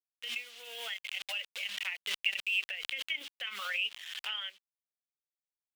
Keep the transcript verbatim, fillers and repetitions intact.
the new rule and, and what its impact is going to be. But just in summary, um,